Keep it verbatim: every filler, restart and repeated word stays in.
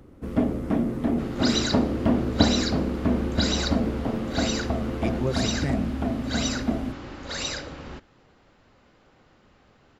It was a pen.